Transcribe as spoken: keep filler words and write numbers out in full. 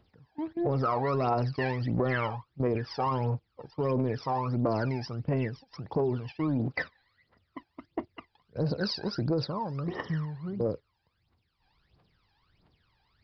Once I realized James Brown made a song, a twelve minute song about I need some pants, some clothes, and shoes. That's, that's, that's a good song, man. Mm-hmm. But